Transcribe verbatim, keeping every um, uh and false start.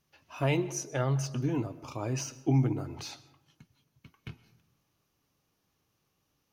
Heinz-Ernst-Willner-Preis umbenannt.